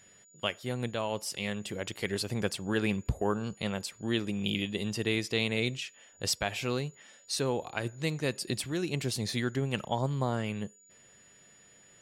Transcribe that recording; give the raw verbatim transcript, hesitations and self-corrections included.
like young adults and to educators. I think that's really important and that's really needed in today's day and age, especially. So I think that it's really interesting. So you're doing an online